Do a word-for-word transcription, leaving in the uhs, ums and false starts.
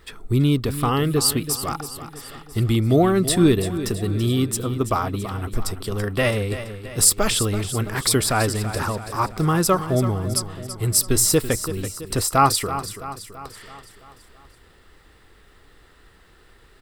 We need to find a sweet spot and be more intuitive to the needs of the body on a particular day, especially when exercising to help optimize our hormones and specifically testosterone.